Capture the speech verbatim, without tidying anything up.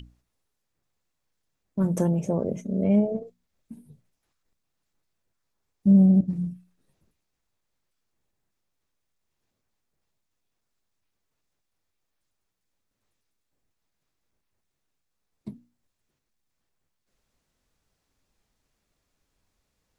本当にそうですね。うん。